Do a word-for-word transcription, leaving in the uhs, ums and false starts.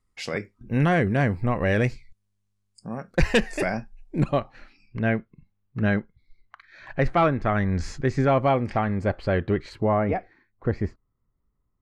actually? No, no, not really. All right, fair. no, no, no. It's Valentine's. This is our Valentine's episode, which is why yep. Chris is